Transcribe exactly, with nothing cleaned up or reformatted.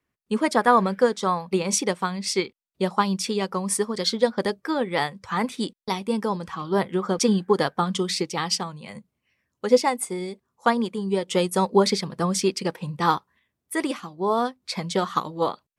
你会找到我们各种联系的方式，也欢迎企业公司或者是任何的个人团体来电跟我们讨论如何进一步的帮助失家少年。我是善慈，欢迎你订阅追踪窝是什么东西这个频道，自立好窝，成就好我。